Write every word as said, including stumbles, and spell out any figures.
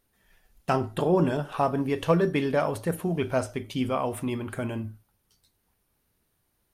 Dank Drohne haben wir tolle Bilder aus der Vogelperspektive aufnehmen können.